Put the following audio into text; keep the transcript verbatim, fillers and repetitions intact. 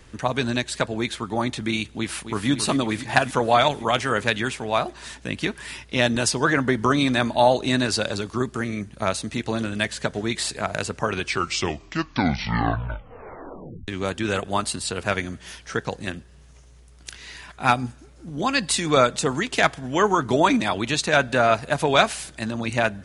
And probably in the next couple of weeks, we're going to be, we've, we've reviewed some that we've had for a while. Roger, I've had yours for a while. Thank you. And uh, so we're going to be bringing them all in as a, as a group, bringing uh, some people in in the next couple of weeks uh, as a part of the church. So get those in. To uh, do that at once instead of having them trickle in. Um, wanted to uh, to recap where we're going now. We just had uh, F O F, and then we had